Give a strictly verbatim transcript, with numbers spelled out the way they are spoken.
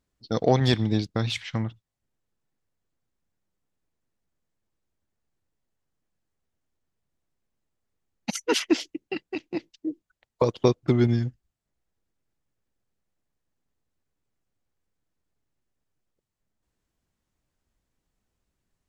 Ya on yirmideyiz daha hiçbir şey olmaz. Patlattı beni ya.